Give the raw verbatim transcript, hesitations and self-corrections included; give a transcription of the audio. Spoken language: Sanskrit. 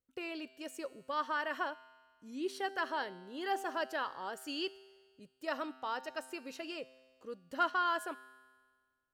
होटेल् इत्यस्य उपाहारः ईषतः नीरसः च आसीत् इत्यहं पाचकस्य विषये क्रुद्धः आसम्।